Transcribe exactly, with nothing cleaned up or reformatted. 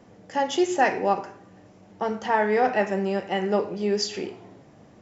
Countryside Walk Ontario Avenue and Loke Yew Street